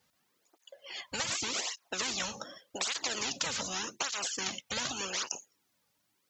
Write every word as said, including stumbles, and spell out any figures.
Massif, vaillant, bras donnés, cavrois, évincé, larmes aux joues.